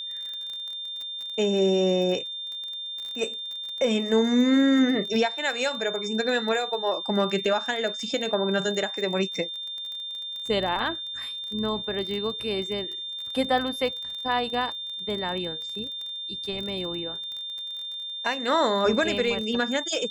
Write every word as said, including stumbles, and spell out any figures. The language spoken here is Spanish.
Eh, que- en un viaje en avión, pero porque siento que me muero como, como que te bajan el oxígeno y como que no te enteras que te moriste. ¿Será? Ay, no, pero yo digo que es el... ¿Qué tal usted caiga del avión, sí? Y quede medio viva. Ay, no. Y No bueno, quede pero muerta. imagínate